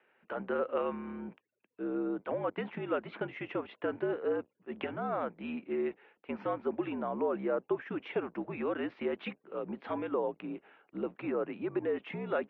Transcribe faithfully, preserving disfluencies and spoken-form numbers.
단다 음 동아 텐슈라 디스컨 슈초 단다 게나 디 팅산 zam불이나 로리아 톱슈 체르 두고 요레스야 직 미참멜로기 럽기 요리 이베네 추라